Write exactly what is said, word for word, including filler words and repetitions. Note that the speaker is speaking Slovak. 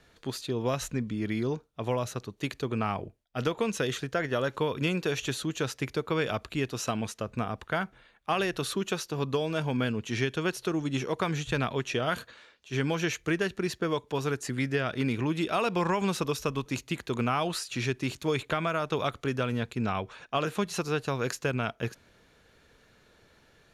pustil vlastný B-Reel a volá sa to TikTok Now. A dokonca išli tak ďaleko, nie je to ešte súčasť TikTokovej apky, je to samostatná apka, ale je to súčasť toho dolného menu, čiže je to vec, ktorú vidíš okamžite na očiach, čiže môžeš pridať príspevok, pozrieť si videá iných ľudí, alebo rovno sa dostať do tých TikTok Nows, čiže tých tvojich kamarátov, ak pridali nejaký Now. Ale fotí sa to zatiaľ v externá... Ex-